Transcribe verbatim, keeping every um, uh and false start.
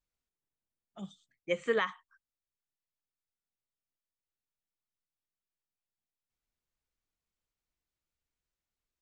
哦，也是啦。